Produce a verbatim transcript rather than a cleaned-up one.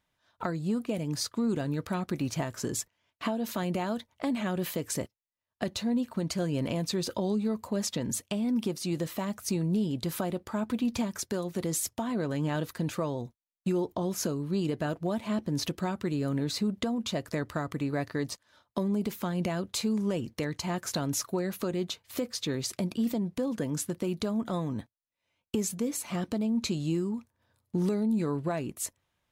Are you getting screwed on your property taxes? How to find out and how to fix it. Attorney Quintillion answers all your questions and gives you the facts you need to fight a property tax bill that is spiraling out of control. You'll also read about what happens to property owners who don't check their property records, only to find out too late they're taxed on square footage, fixtures, and even buildings that they don't own. Is this happening to you? Learn your rights.